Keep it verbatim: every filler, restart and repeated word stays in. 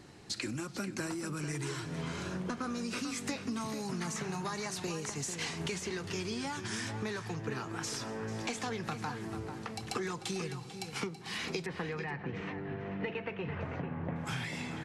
Es que una pantalla, Valeria. Papá, me dijiste no una, sino varias veces que si lo quería, me lo comprabas. Está bien, papá. Lo quiero. Y te salió gratis. ¿De qué te quejas? Ay.